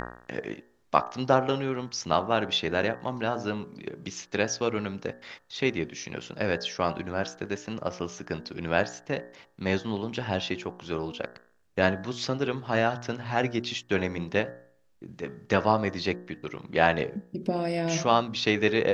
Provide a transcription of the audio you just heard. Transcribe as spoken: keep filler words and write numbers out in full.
Eee, baktım darlanıyorum, sınav var, bir şeyler yapmam lazım, e, bir stres var önümde. Şey diye düşünüyorsun, evet şu an üniversitedesin, asıl sıkıntı üniversite. Mezun olunca her şey çok güzel olacak. Yani bu sanırım hayatın her geçiş döneminde de- devam edecek bir durum. Yani Galiba şu ya. an bir şeyleri